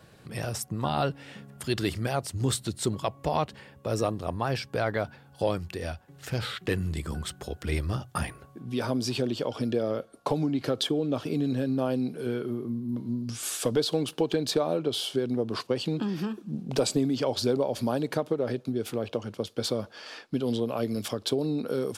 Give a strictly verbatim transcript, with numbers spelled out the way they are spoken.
Zum ersten Mal. Friedrich Merz musste zum Rapport. Bei Sandra Maischberger räumt er Verständigungsprobleme ein. Wir haben sicherlich auch in der Kommunikation nach innen hinein äh, Verbesserungspotenzial. Das werden wir besprechen. Mhm. Das nehme ich auch selber auf meine Kappe. Da hätten wir vielleicht auch etwas besser mit unseren eigenen Fraktionen äh,